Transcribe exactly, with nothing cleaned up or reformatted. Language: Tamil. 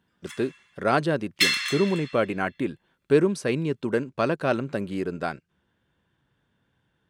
அடுத்து ராஜாதித்யன் திருமுனைப்பாடி நாட்டில் பெரும் சைன்யத்துடன் பல காலம் தங்கியிருந்தான்.